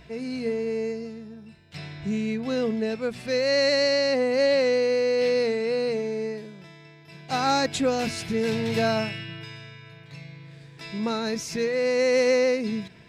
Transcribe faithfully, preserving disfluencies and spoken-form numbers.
Yeah, He will never fail. I trust in God, my Savior,